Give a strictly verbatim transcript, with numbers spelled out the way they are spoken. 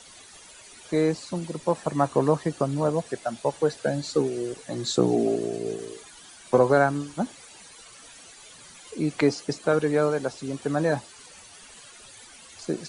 que es un grupo farmacológico nuevo que tampoco está en su en su programa y que está abreviado de la siguiente manera. Se,